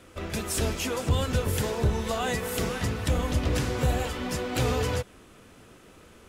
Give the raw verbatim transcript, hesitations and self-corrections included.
It's such a wonderful life.